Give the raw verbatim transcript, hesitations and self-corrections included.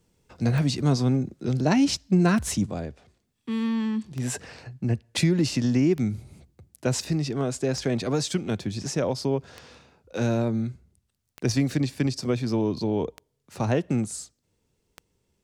Und dann habe ich immer so einen, so einen leichten Nazi-Vibe. Mm. Dieses natürliche Leben, das finde ich immer sehr strange. Aber es stimmt natürlich. Es ist ja auch so, ähm, deswegen finde ich, find ich zum Beispiel so, so Verhaltens-